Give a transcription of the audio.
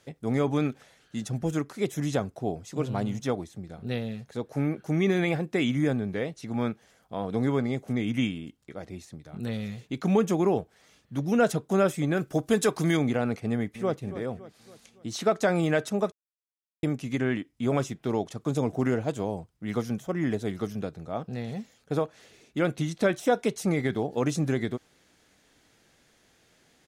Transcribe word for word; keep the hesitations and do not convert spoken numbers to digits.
농협은 이 점포수를 크게 줄이지 않고 시골에서 음. 많이 유지하고 있습니다. 네. 그래서 국, 국민은행이 한때 일 위였는데 지금은 어, 농협은행이 국내 일 위가 돼 있습니다. 네. 이 근본적으로 누구나 접근할 수 있는 보편적 금융이라는 개념이 필요할 텐데요. 이 시각장애인이나 청각 기기를 이용할 수 있도록 접근성을 고려를 하죠. 읽어준 소리를 내서 읽어준다든가. 네. 그래서 이런 디지털 취약계층에게도 어르신들에게도